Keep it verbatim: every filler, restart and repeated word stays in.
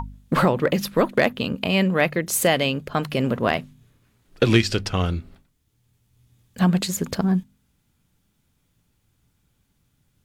world it's world-wrecking and record-setting pumpkin would weigh? At least a ton. How much is a ton?